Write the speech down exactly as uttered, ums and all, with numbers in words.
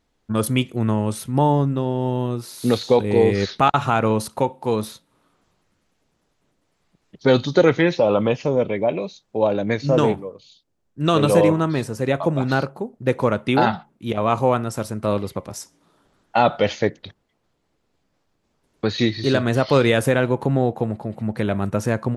Unos, mi- unos Unos monos, eh, cocos. pájaros, cocos. ¿Pero tú te refieres a la mesa de regalos o a la mesa de No, los no, de no sería una los mesa, sería como un papás? arco decorativo Ah, y abajo van a estar sentados los papás. ah, perfecto. Pues sí, sí, Y la sí. mesa podría ser algo como, como, como, como que la manta sea como